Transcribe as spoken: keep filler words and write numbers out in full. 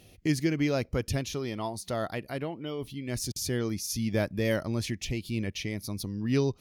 is going to be like potentially an all-star. I, I don't know if you necessarily see that there unless you're taking a chance on some real